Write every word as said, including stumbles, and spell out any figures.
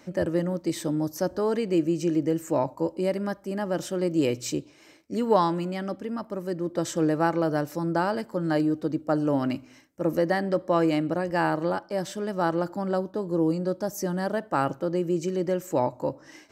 Intervenuti i sommozzatori dei vigili del fuoco ieri mattina verso le dieci. Gli uomini hanno prima provveduto a sollevarla dal fondale con l'aiuto di palloni, provvedendo poi a imbragarla e a sollevarla con l'autogru in dotazione al reparto dei vigili del fuoco.